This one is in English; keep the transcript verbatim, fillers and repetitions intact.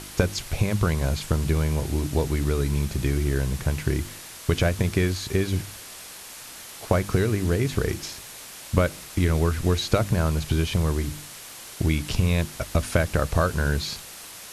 that's hampering us from doing what we, what we really need to do here in the country, which I think is is quite clearly raise rates. But you know, we're we're stuck now in this position where we we can't affect our partners